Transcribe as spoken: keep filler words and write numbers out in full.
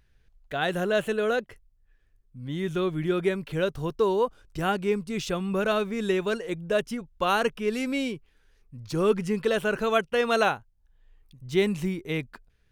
काय झालं असेल ओळख? मी जो व्हिडिओ गेम खेळत होतो त्या गेमची शंभरावी लेव्हल एकदाची पार केली मी. जग जिंकल्यासारखं वाटतंय मला. जेन झी एक